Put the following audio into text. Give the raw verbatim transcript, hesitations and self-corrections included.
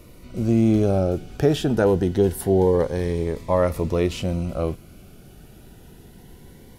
The uh, patient that would be good for a R F ablation of